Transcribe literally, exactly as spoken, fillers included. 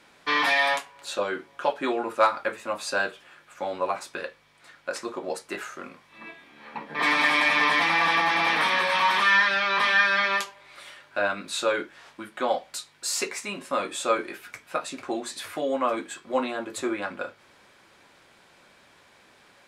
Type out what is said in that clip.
So copy all of that, everything I've said from the last bit. Let's look at what's different. Um, so we've got sixteenth notes, so if, if that's your pulse, it's four notes, one eander, two eander.